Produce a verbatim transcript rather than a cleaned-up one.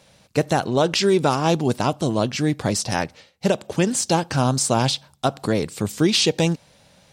Get that luxury vibe without the luxury price tag. Hit up quince.com slash upgrade for free shipping